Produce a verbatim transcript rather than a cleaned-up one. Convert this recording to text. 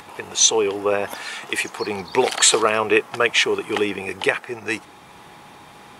in the soil there. If you're putting blocks around it, make sure that you're leaving a gap in the